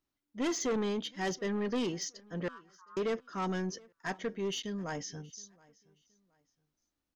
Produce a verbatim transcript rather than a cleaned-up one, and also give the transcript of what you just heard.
This image has been released under Creative Commons Attribution License.